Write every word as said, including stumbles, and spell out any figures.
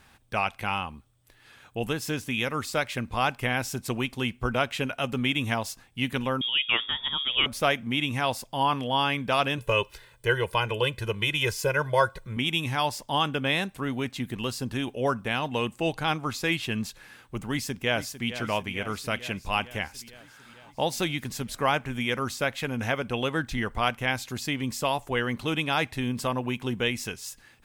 dot com. Well, this is the Intersection Podcast. It's a weekly production of the Meeting House. You can learn on our website, meeting house online dot info. There you'll find a link to the Media Center marked Meeting House On Demand, through which you can listen to or download full conversations with recent guests recent featured guests, on the yes, Intersection yes, Podcast. Yes, yes. Also, you can subscribe to the Intersection and have it delivered to your podcast receiving software, including iTunes, on a weekly basis.